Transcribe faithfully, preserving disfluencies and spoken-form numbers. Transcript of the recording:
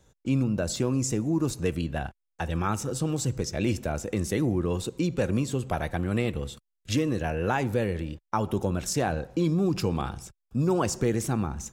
inundación y seguros de vida. Además, somos especialistas en seguros y permisos para camioneros, General Liability, autocomercial y mucho más. No esperes a más.